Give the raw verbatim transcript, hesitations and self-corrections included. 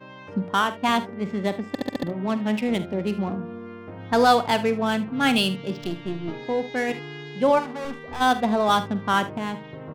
Podcast. This is episode number one hundred thirty-one. Hello, everyone. My name is J T Z Fulford, your host of the Hello Awesome Podcast.